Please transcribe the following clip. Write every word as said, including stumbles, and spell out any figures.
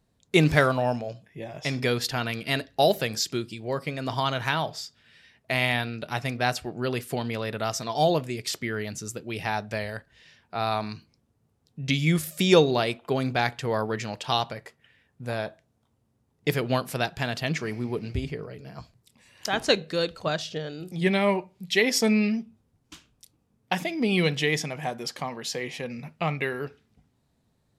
in paranormal yes. and ghost hunting and all things spooky, working in the haunted house. And I think that's what really formulated us and all of the experiences that we had there. Um, do you feel like, going back to our original topic, that if it weren't for that penitentiary, we wouldn't be here right now? That's a good question. You know, Jason, I think me, you, and Jason have had this conversation under